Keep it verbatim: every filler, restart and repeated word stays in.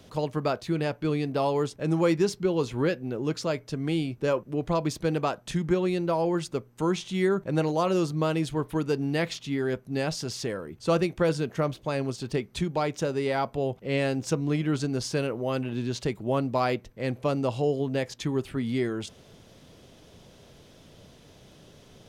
called for about two and a half billion dollars. And the way this bill is written, it looks like to me that we'll probably spend about two billion dollars the first year. And then a lot of those monies were for the next year if necessary. So I think President Trump's plan was to take two bites out of the apple, and some leaders in the Senate wanted to just take one bite and fund the whole next two or three years.